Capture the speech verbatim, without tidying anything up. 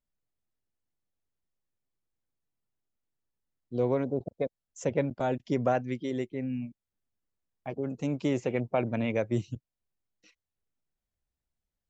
लोगों ने तो सेकंड पार्ट की बात भी की, लेकिन आई डोंट थिंक कि सेकंड पार्ट बनेगा भी।